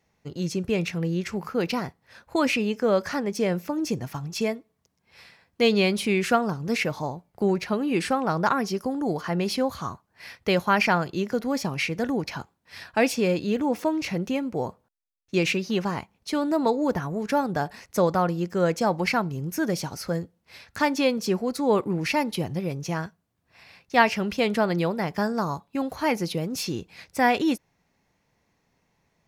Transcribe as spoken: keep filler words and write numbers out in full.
已经变成了一处客栈，或是一个看得见风景的房间。那年去双廊的时候，古城与双廊的二级公路还没修好，得花上一个多小时的路程，而且一路风尘颠簸，也是意外，就那么误打误撞地走到了一个叫不上名字的小村，看见几户做乳扇卷的人家，压成片状的牛奶干酪用筷子卷起，在一